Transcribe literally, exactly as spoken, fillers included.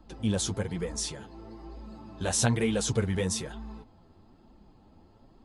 y la supervivencia. La sangre y la supervivencia.